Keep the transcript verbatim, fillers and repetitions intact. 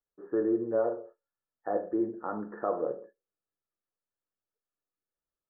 cylinder had been uncovered.